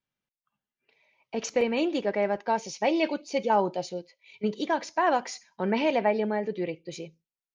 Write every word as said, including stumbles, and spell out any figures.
Eksperimendiga käivad kaasas väljakutsed ja autasud ning igaks päevaks on mehele välja mõeldud üritusi.